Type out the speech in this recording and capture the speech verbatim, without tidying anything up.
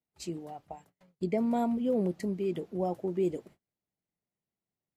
cewa fa idan ma yau mutum bai da uwa ko bai da